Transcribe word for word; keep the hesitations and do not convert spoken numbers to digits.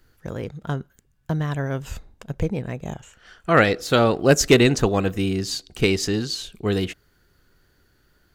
really a, a matter of opinion, I guess. All right, so let's get into one of these cases where they